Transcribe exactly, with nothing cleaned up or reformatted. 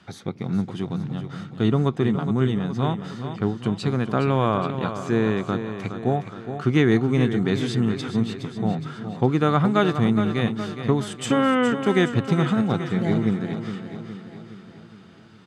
갈 수밖에 없는 구조거든요. 그러니까 이런 것들이 맞물리면서 결국 좀 최근에 달러화 약세가 됐고, 그게 외국인의 좀 매수 심리를 작용시켰고, 거기다가 한 가지 더 있는 게 결국 수출 쪽에 베팅을 하는 것 같아요, 외국인들이.